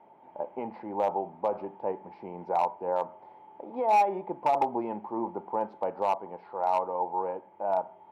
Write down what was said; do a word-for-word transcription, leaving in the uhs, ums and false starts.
uh, entry-level budget-type machines out there. Yeah, you could probably improve the prints by dropping a shroud over it. Uh,